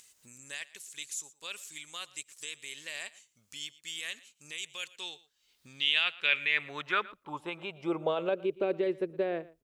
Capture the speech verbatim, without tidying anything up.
Netflix उप्पर फिल्मां दिखदे बेल्लै वी पी एन नेईं बरतो। नेहा करने मूजब तुसें गी जुर्माना कीता जाई सकदा ऐ।